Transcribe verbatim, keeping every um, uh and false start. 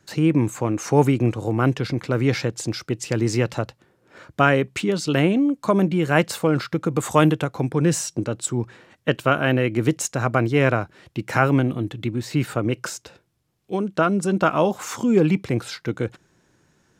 das Heben von vorwiegend romantischen Klavierschätzen spezialisiert hat. Bei Piers Lane kommen die reizvollen Stücke befreundeter Komponisten dazu, etwa eine gewitzte Habanera, die Carmen und Debussy vermixt. Und dann sind da auch frühe Lieblingsstücke.